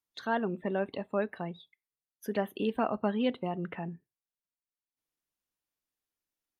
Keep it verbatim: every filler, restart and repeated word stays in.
Strahlung verläuft erfolgreich, sodass Eva operiert werden kann.